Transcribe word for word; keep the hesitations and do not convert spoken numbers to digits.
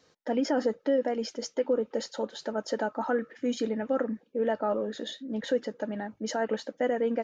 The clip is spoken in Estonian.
Ta lisas, et töövälistest teguritest soodustavad seda ka halb füüsiline vorm ja ülekaalulisus ning suitsetamine, mis aeglustab vereringet